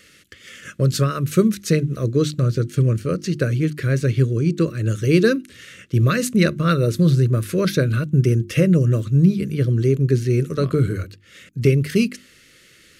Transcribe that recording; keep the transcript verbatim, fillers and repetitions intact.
Und zwar am fünfzehnten August neunzehnhundertfünfundvierzig, da hielt Kaiser Hirohito eine Rede. Die meisten Japaner, das muss man sich mal vorstellen, hatten den Tenno noch nie in ihrem Leben gesehen oder gehört. Den Krieg